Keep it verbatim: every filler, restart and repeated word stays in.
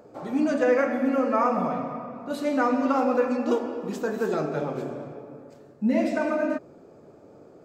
বিভিন্ন জায়গার বিভিন্ন নাম হয়, তো সেই নামগুলো আমাদের কিন্তু বিস্তারিত জানতে হবে। নেক্সট আমাদের